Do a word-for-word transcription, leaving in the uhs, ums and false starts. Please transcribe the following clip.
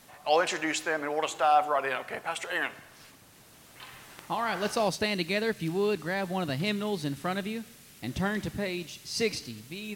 I'll introduce them, and we'll just dive right in. Okay, Pastor Aaron. All right, let's all stand together. If you would, grab one of the hymnals in front of you and turn to page sixty. Be